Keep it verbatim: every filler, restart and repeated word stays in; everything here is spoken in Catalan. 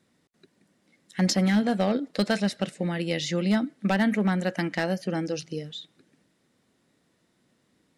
En senyal de dol, totes les perfumeries Júlia varen romandre tancades durant dos dies.